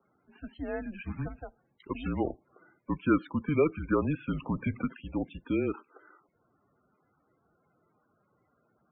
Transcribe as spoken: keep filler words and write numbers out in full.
sociales, des choses mmh. comme ça. Absolument. Donc il y a ce côté-là, puis le dernier, c'est le côté peut-être identitaire.